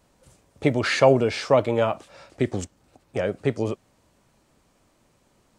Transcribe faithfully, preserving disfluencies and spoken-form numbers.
people's shoulders shrugging up, people's, you know, people's